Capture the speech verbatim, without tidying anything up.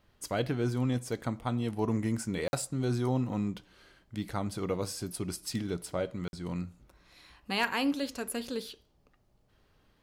zweite Version jetzt der Kampagne. Worum ging es in der ersten Version und wie kam es, oder was ist jetzt so das Ziel der zweiten Version? Naja, eigentlich tatsächlich